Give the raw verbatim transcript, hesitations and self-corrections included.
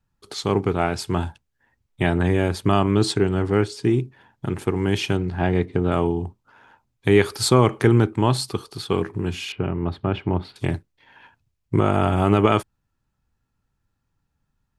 اختصار بتاع اسمها. يعني هي اسمها مصر University Information حاجة كده، أو هي اختصار كلمة ماست، اختصار مش ما اسمهاش ماست يعني. ما أنا بقى